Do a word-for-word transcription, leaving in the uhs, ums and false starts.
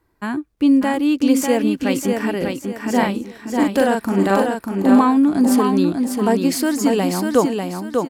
पिन्डारी ग्लेशियारनिफ्राय ओंखारो, जाय उत्तराखन्डआव कुमाऊन ओनसोलनि बागेश्वर जिल्लायाव दं।